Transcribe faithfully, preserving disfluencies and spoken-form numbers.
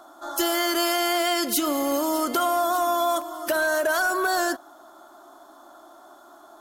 तेरे जूदो करम